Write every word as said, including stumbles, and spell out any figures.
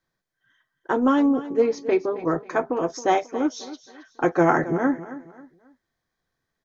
Among these people were a couple of cyclists, a gardener.